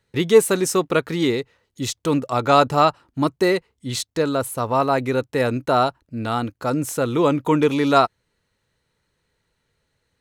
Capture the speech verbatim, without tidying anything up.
ತೆರಿಗೆ ಸಲ್ಲಿಸೋ ಪ್ರಕ್ರಿಯೆ ಇಷ್ಟೊಂದ್ ಅಗಾಧ ಮತ್ತೆ ಇಷ್ಟೆಲ್ಲ ಸವಾಲಾಗಿರತ್ತೆ ಅಂತ ನಾನ್ ಕನ್ಸಲ್ಲೂ ಅನ್ಕೊಂಡಿರ್ಲಿಲ್ಲ!